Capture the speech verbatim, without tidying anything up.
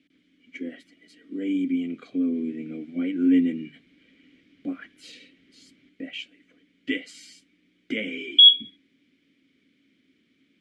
dressed in his Arabian clothing of white linen, but especially for this day.